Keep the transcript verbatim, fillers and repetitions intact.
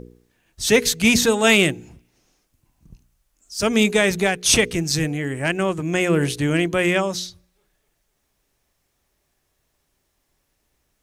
Six geese a-laying. Some of you guys got chickens in here. I know the mailers do. Anybody else?